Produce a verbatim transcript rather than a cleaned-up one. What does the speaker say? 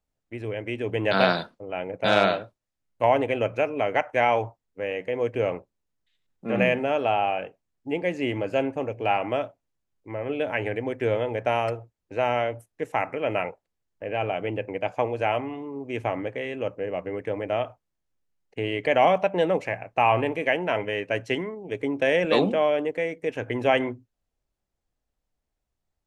Ví dụ em ví dụ bên Nhật á, À. là người ta À. có những cái luật rất là gắt gao về cái môi trường, cho Ừ. nên đó là những cái gì mà dân không được làm á, mà nó ảnh hưởng đến môi trường á, người ta ra cái phạt rất là nặng. Thành ra là bên Nhật người ta không có dám vi phạm mấy cái luật về bảo vệ môi trường bên đó. Thì cái đó tất nhiên nó cũng sẽ tạo nên cái gánh nặng về tài chính, về kinh tế lên Đúng. cho những cái cơ sở kinh doanh.